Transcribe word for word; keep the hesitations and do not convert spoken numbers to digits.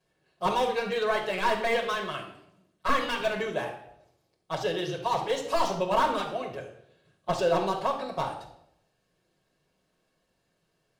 I'm only going to do the right thing. I had made up my mind. I'm not going to do that. I said, is it possible? It's possible, but I'm not going to. I said, I'm not talking about it.